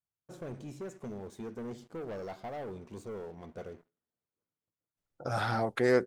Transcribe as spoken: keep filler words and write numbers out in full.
franquicias como Ciudad de México, Guadalajara o incluso Monterrey. Ah, ok.